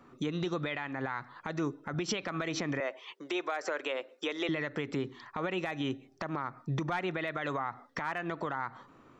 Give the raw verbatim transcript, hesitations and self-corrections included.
ಎಂದಿಗೂ ಬೇಡ ಅನ್ನಲ್ಲ. ಅದು ಅಭಿಷೇಕ್ ಅಂಬರೀಷ್ ಅಂದರೆ ಡಿ ಬಾಸ್ ಅವ್ರಿಗೆ ಎಲ್ಲಿಲ್ಲದ ಪ್ರೀತಿ. ಅವರಿಗಾಗಿ ತಮ್ಮ ದುಬಾರಿ ಬೆಲೆ ಬಾಳುವ ಕಾರನ್ನು ಕೂಡ